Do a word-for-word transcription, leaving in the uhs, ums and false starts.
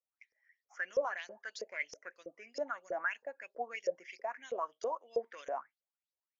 S'anul·laran tots aquells que continguen alguna marca que puga identificar-ne l'autor o autora.